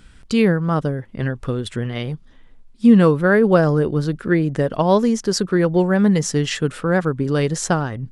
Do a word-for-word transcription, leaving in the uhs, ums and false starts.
"Dear mother," interposed Renee, "you know very well it was agreed that all these disagreeable reminiscences should forever be laid aside.